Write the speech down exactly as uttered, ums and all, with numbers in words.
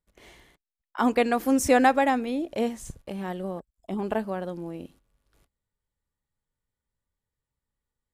Aunque no funciona para mí, es, es algo, es un resguardo muy...